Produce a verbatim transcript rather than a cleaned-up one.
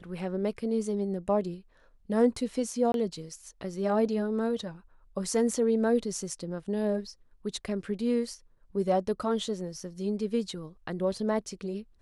We have a mechanism in the body known to physiologists as the ideomotor or sensory motor system of nerves, which can produce, without the consciousness of the individual and automatically,